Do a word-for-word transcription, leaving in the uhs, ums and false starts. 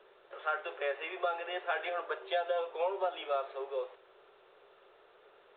ਸਾਡੇ ਤੋਂ ਪੈਸੇ ਵੀ ਮੰਗਦੇ ਆ। ਸਾਡੇ ਹੁਣ ਬੱਚਿਆਂ ਦਾ ਕੌਣ ਵਾਲੀ ਵਾਰਸ ਹੋਊਗਾ?